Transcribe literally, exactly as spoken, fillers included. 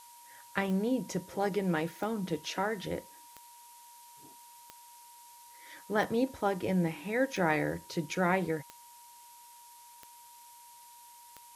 I need to plug in my phone to charge it. Let me plug in the hairdryer to dry your hair.